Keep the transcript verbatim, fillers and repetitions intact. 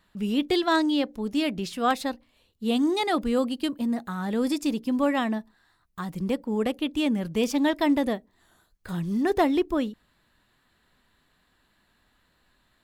വീട്ടിൽ വാങ്ങിയ പുതിയ ഡിഷ് വാഷർ എങ്ങനെ ഉപയോഗിക്കും എന്ന് ആലോചിച്ചിരിക്കുമ്പോഴാണ് അതിന്റെ കൂടെ കിട്ടിയ നിർദ്ദേശങ്ങൾ കണ്ടത്. കണ്ണു തള്ളിപ്പോയി.